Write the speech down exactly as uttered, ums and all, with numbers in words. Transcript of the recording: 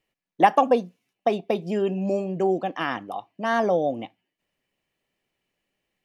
แล้วต้องไปไปไปยืนมุงดูกันอ่านเหรอหน้าโรงเนี่ย